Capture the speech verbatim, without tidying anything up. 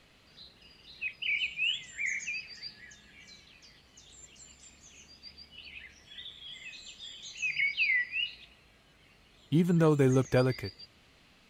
Even though they look delicate,